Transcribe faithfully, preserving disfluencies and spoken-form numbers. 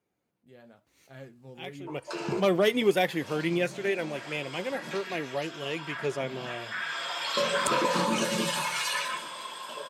Yeah, no. I, well, actually, my, my right knee was actually hurting yesterday, and I'm like, man, am I going to hurt my right leg because I'm... Uh...